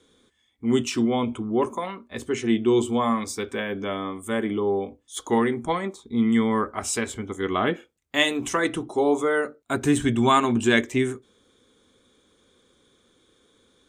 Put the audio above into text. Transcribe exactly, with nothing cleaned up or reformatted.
in which you want to work on, especially those ones that had a very low scoring point in your assessment of your life, and try to cover at least with one objective.